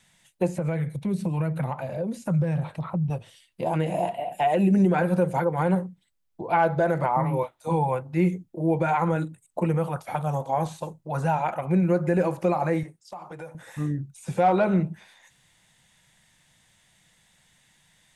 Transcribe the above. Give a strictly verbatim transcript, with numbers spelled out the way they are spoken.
لسه فاكر، كنت لسه من قريب، كان ع- لسه امبارح كان حد يعني أ- اقل مني معرفه في حاجه معينه، وقعد بقى انا مم. بعوض هو دي، وهو بقى عمل كل ما يغلط في حاجه انا اتعصب وازعق، رغم ان الواد ده ليه افضل عليا صاحبي ده. مم. بس فعلا